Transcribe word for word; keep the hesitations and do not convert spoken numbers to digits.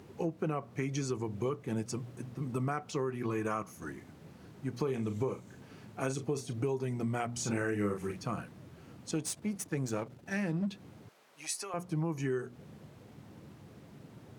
open up pages of a book and it's a, it, the map's already laid out for you. You play in the book, as opposed to building the map scenario every time. So it speeds things up, and you still have to move your